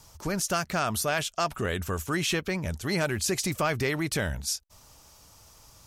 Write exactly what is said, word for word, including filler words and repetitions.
Quince.com slash upgrade for free shipping and three sixty-five day returns.